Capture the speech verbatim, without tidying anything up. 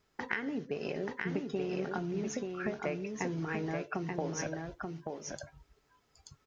Annie Bale became a music critic and minor composer.